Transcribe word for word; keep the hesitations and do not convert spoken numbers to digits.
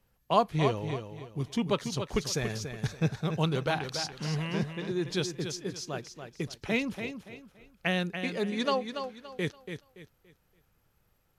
uphill, uphill with two buckets, two buckets of quicksand, of quicksand on their backs. Mm-hmm. it, it just it's it's like it's painful, and and, and you know it. it, it